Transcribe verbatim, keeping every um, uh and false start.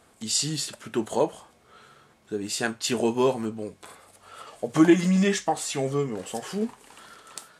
Ici, c'est plutôt propre. Vous avez ici un petit rebord, mais bon, on peut l'éliminer, je pense, si on veut, mais on s'en fout.